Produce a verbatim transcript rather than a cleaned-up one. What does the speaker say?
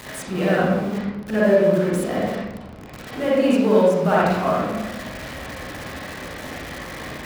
Spear, another Luger said. Let these wolves bite hard.